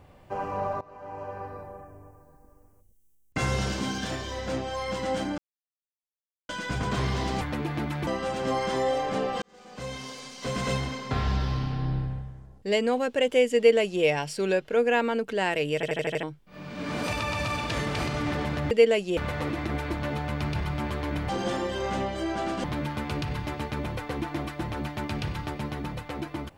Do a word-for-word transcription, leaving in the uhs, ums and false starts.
Le nuove pretese della I E A sul programma nucleare iraniano. Della I E A.